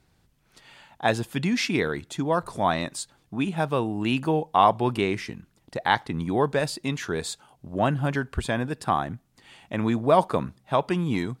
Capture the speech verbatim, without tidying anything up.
As a fiduciary to our clients, we have a legal obligation to act in your best interests one hundred percent of the time, and we welcome helping you